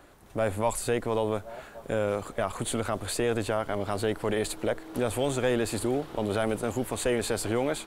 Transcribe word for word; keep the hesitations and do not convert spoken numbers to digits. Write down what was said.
Wij verwachten zeker wel dat we uh, ja, goed zullen gaan presteren dit jaar en we gaan zeker voor de eerste plek. Ja, dat is voor ons een realistisch doel, want we zijn met een groep van zevenenzestig jongens.